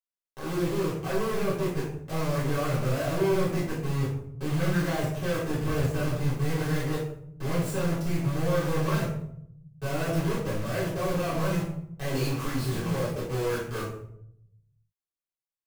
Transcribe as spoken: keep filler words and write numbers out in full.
I really, I really don't think that, I don't want to get on it, but I really don't think that the, the younger guys care if they play a seventeenth game. They're going to get one seventeenth more of their money. That's a good thing, right? It's all about money. And increases across the board for